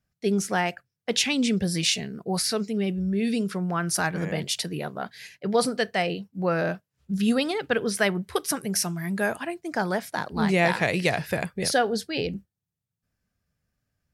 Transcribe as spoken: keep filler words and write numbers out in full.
things like a change in position or something maybe moving from one side of the bench to the other. It wasn't that they were viewing it, but it was they would put something somewhere and go, I don't think I left that like yeah, that. Yeah, okay. Yeah, fair. Yeah. So it was weird.